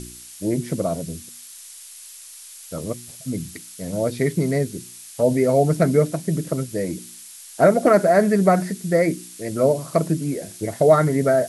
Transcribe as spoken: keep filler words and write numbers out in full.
ويمشي بالعربيه. طب أنا متحمج. يعني هو شايفني نازل. هو بي... هو مثلا بيقف تحت البيت خمس دقايق. انا ممكن أت- انزل بعد ست دقايق، يعني لو اخرت دقيقه، يروح هو عامل ايه بقى؟